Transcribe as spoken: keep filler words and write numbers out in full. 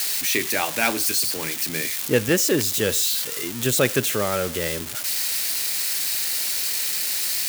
shaped out. That was disappointing to me. Yeah, this is just just like the Toronto game.